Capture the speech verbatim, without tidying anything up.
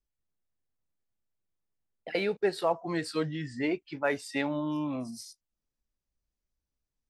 Aí o pessoal começou a dizer que vai ser um,